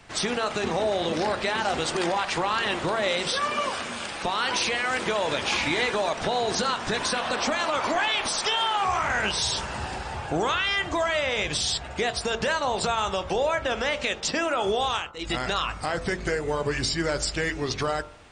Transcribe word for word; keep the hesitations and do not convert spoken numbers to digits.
two nothing hole to work out of as we watch Ryan Graves find Sharon Govich. Yegor pulls up, picks up the trailer. Graves scores! Ryan Graves gets the Devils on the board to make it two to one. They did I, not. I think they were, but you see that skate was dragged.